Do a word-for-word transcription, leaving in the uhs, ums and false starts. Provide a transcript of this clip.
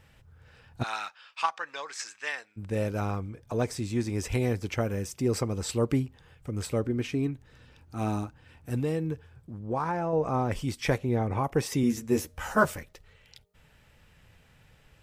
Uh, Hopper notices then that um, Alexei's using his hands to try to steal some of the Slurpee from the Slurpee machine. Uh, and then while uh, he's checking out, Hopper sees this perfect